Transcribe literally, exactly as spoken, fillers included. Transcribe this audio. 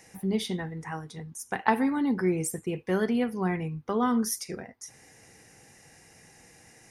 definition of intelligence, but everyone agrees that the ability of learning belongs to it.